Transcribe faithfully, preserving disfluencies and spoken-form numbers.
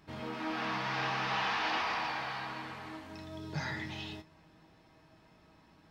Burning.